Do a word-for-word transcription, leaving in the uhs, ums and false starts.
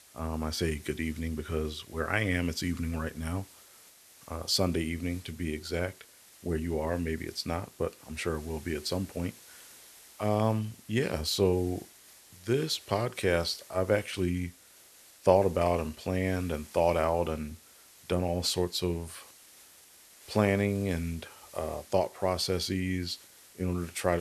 Um, I say good evening because where I am, it's evening right now, uh, Sunday evening to be exact. Where you are, maybe it's not, but I'm sure it will be at some point. Um, yeah, so this podcast, I've actually thought about and planned and thought out and done all sorts of planning and uh, thought processes in order to try